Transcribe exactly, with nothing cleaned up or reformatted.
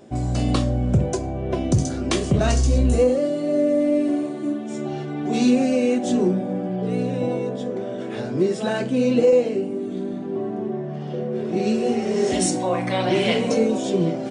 I'm just like an ant with you. I'm just like an ant. This boy got a hit.